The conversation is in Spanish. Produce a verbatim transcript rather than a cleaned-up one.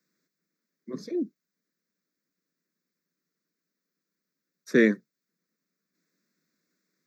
No sé. Sí.